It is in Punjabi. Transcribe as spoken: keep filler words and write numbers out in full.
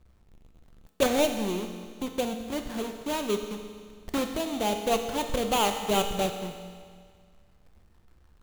ਕਹੇਗੀ ਕਿ ਸੰਸਕ੍ਰਿਤ ਹਲਕਿਆਂ ਵਿੱਚ ਕੀਰਤਨ ਦਾ ਚੋਖਾ ਪ੍ਰਭਾਵ ਜਾਪਦਾ ਸੀ।